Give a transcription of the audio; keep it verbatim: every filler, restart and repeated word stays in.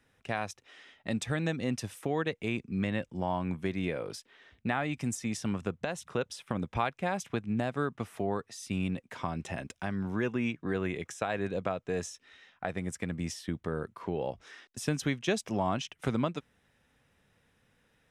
cast and turn them into four to eight minute long videos. Now you can see some of the best clips from the podcast with never before seen content. I'm really, really excited about this. I think it's going to be super cool. Since we've just launched for the month of